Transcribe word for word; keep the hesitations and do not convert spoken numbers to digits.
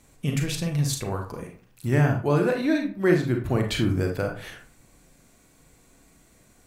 interesting historically. Yeah. Well, that, you raise a good point too, that the